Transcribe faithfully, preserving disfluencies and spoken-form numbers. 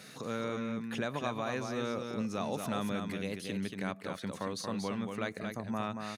ähm, clevererweise unser Aufnahmegerätchen mitgehabt auf dem Forest Sound. Wollen wir vielleicht einfach mal